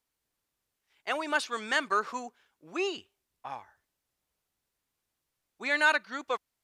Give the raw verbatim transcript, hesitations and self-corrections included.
And we must remember who we are. We are not a group of